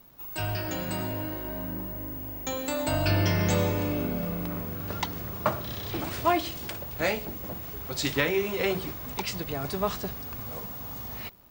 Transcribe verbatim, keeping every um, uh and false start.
Hoi. Hé, hey, wat zit jij hier in je eentje? Ik zit op jou te wachten.